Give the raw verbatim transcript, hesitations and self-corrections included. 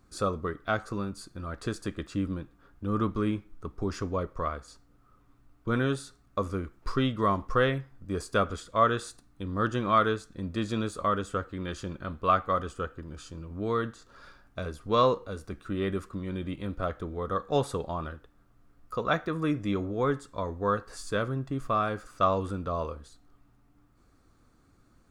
celebrate excellence in artistic achievement, notably the Portia White Prize. Winners of the Prix Grand Prix, the Established Artist, Emerging Artist, Indigenous Artist Recognition, and Black Artist Recognition Awards, as well as the Creative Community Impact Award, are also honored. Collectively, the awards are worth seventy-five thousand dollars.